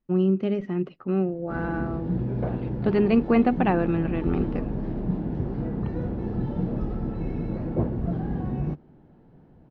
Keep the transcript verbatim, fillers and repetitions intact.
Muy interesante, es como, guau. Lo tendré en cuenta para vérmelo realmente.